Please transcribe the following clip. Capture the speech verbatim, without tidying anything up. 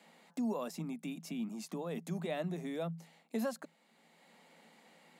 Du har også en idé til en historie, du gerne vil høre, ja, så skal